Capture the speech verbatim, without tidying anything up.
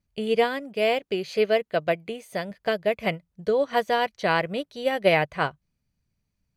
Iran गैर पेशेवर कबड्डी संघ का गठन दो हजार चार में किया गया था।